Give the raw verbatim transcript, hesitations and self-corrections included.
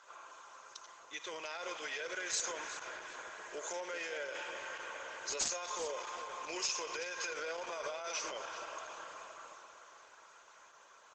i to narodu jevrejskom u kome je za svako muško dete veoma važno